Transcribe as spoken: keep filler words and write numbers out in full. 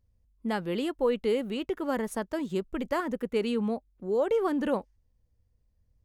நான் வெளிய போயிட்டு வீட்டுக்கு வர்ற சத்தம் எப்படித்தான் அதுக்கு தெரியுமோ, ஓடி வந்துரும்.